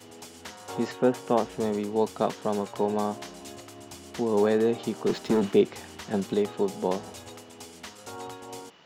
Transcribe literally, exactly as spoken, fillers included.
His first thoughts when we woke up from a coma were whether he could still bake and play football.